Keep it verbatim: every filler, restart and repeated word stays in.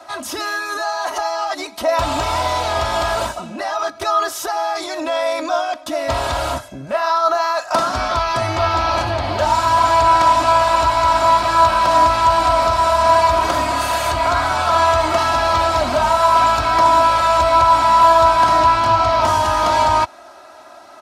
To the hell you can't win. I'm never gonna say your name again. Now that I'm